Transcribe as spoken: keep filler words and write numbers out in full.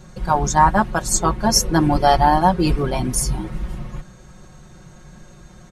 Causada per soques de moderada virulència.